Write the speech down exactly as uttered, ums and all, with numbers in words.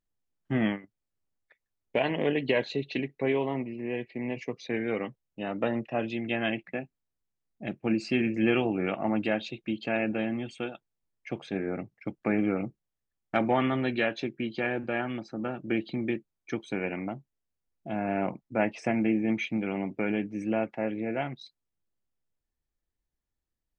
Hmm. Ben öyle gerçekçilik payı olan dizileri, filmleri çok seviyorum. Yani benim tercihim genellikle e, polisiye dizileri oluyor ama gerçek bir hikayeye dayanıyorsa çok seviyorum, çok bayılıyorum. Ya bu anlamda gerçek bir hikayeye dayanmasa da Breaking Bad çok severim ben. Ee, belki sen de izlemişsindir onu. Böyle diziler tercih eder misin?